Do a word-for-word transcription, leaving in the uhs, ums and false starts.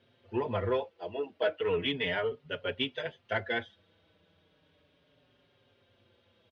color marró amb un patró lineal de petites taques.